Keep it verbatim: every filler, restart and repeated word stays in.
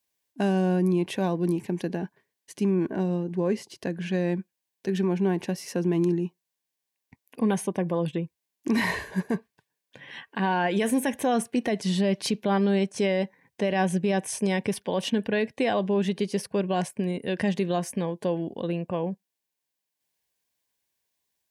uh, niečo alebo niekam teda s tým uh, dôjsť, takže, takže možno aj časy sa zmenili. U nás to tak bolo vždy. A ja som sa chcela spýtať, že či plánujete teraz viac nejaké spoločné projekty, alebo už idete skôr vlastný, každý vlastnou tou linkou?